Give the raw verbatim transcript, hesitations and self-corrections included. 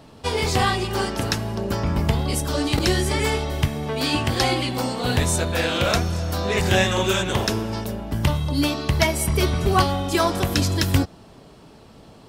Les jarnicotes, les scrogneuses et les migraines, les bourreux, les saperlottes, les graines en donnant, les pestes et poids, diantre fiche très fou.